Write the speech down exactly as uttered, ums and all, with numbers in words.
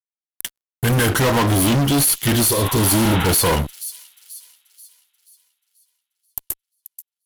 Wenn der Körper gesund ist, geht es auch der Seele besser.